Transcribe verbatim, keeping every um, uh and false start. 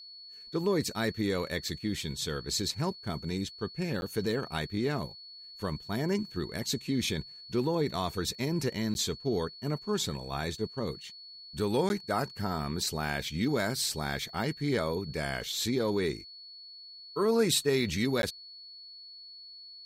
Deloitte's I P O execution services help companies prepare for their I P O. From planning through execution, Deloitte offers end-to-end support and a personalized approach. Deloitte.com slash US slash IPO dash COE. Early stage U S